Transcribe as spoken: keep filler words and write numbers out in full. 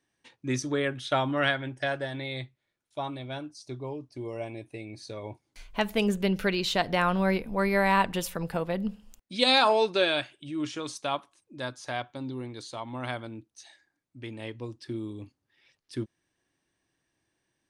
this weird summer, haven't had any fun events to go to or anything. So have things been pretty shut down where where you're at just from COVID? Yeah, all the usual stuff that's happened during the summer haven't been able to to